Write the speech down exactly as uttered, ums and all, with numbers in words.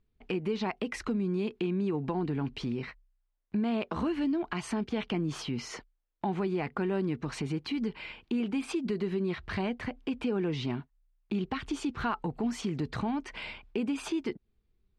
est déjà excommunié et mis au ban de l'Empire. Mais revenons à Saint Pierre Canisius. Envoyé à Cologne pour ses études, il décide de devenir prêtre et théologien. Il participera au Concile de Trente et décide